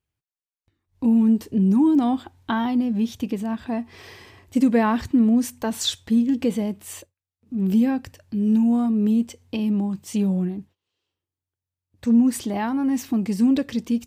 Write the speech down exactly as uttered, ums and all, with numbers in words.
Und nur noch eine wichtige Sache, die du beachten musst: Das Spiegelgesetz wirkt nur mit Emotionen. Du musst lernen, es von gesunder Kritik